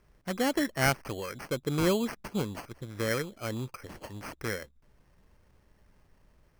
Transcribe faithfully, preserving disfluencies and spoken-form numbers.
I gathered afterwards that the meal was tinged with a very un-Christian spirit.